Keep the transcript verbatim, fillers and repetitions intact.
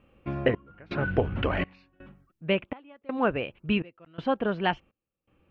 Ecocasa punto es. Bectalia te mueve. Vive con nosotros las